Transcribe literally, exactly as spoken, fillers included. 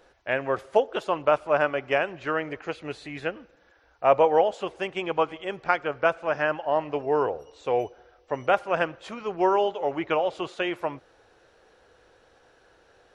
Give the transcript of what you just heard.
And we're focused on Bethlehem again during the Christmas season, uh, but we're also thinking about the impact of Bethlehem on the world. So from Bethlehem to the world, or we could also say from